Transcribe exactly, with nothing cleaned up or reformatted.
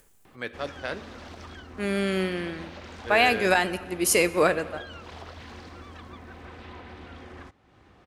Metal tel. Hmm. Baya Ee, güvenlikli bir şey bu arada.